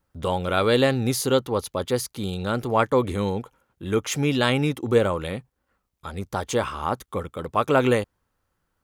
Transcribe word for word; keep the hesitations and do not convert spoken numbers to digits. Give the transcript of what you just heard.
दोंगरावेल्यान निसरत वचपाच्या स्कियिंगांत वांटो घेवंक लक्ष्मी लायनींत उबें रावलें, आनी ताचे हात कडकडपाक लागले.